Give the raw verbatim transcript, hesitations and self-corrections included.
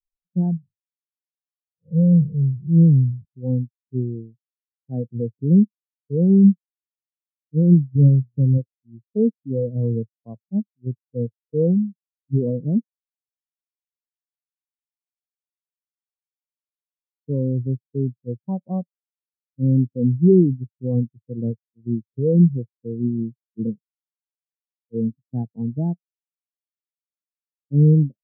tab, and in here we want to type this link, Chrome, and then select the first U R L that pops up, which says Chrome U R L. So this page will pop up, and from here you just want to select the Chrome history link. So you want to tap on that, and